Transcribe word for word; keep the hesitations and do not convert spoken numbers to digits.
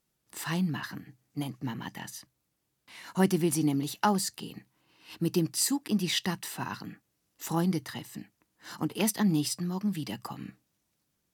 Feinmachen nennt Mama das. Heute will sie nämlich ausgehen, mit dem Zug in die Stadt fahren, Freunde treffen und erst am nächsten Morgen wiederkommen.